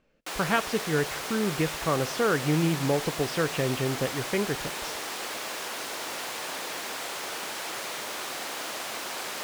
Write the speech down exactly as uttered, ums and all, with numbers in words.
Perhaps if you're a true gift connoisseur, you need multiple search engines at your fingertips.